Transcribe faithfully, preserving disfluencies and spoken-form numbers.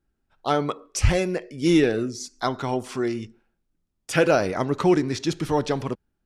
I'm ten years alcohol-free today. I'm recording this just before I jump on a